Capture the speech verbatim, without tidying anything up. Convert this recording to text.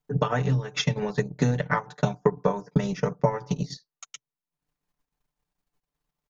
The by-election was a good outcome for both major parties.